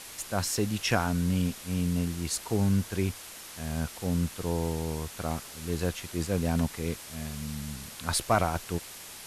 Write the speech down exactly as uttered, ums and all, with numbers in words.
sta sedici anni in, negli scontri eh, contro tra l'esercito israeliano che ehm, ha sparato